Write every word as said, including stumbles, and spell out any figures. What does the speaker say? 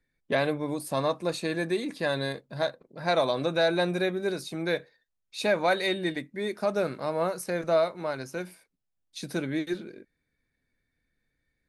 Yani bu, bu sanatla şeyle değil ki, yani her, her alanda değerlendirebiliriz. Şimdi Şevval ellilik bir kadın ama Sevda maalesef çıtır bir